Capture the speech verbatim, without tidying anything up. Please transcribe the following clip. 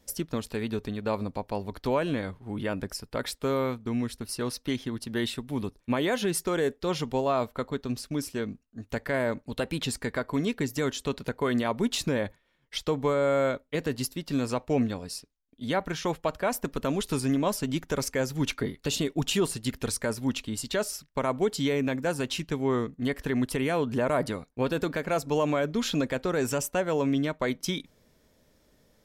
потому что видео ты недавно попал в актуальное у Яндекса, так что думаю, что все успехи у тебя еще будут. Моя же история тоже была в какой-то смысле такая утопическая, как у Ника, сделать что-то такое необычное, чтобы это действительно запомнилось. Я пришел в подкасты, потому что занимался дикторской озвучкой. Точнее, учился дикторской озвучке. И сейчас по работе я иногда зачитываю некоторые материалы для радио. Вот это как раз была моя душина, которая заставила меня пойти